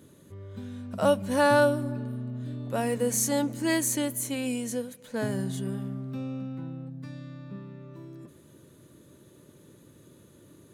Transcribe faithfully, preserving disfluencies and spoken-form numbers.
upheld by the simplicities of pleasure.